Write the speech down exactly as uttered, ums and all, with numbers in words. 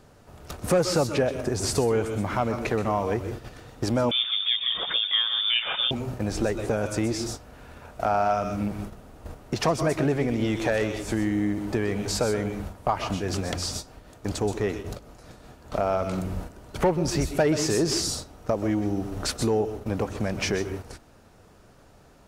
The first subject is the story of Mohammed Kiran Ali. He's male in his late thirties. Um, he's trying to make a living in the U K through doing sewing fashion business in Torquay. Um, the problems he faces that we will explore in the documentary